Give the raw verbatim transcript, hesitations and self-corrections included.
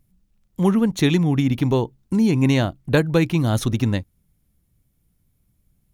മുഴുവൻ ചെളി മൂടിയിരിക്കുമ്പോ നീ എങ്ങനെയാ ഡട്ട് ബൈക്കിംഗ് ആസ്വദിക്കുന്നെ?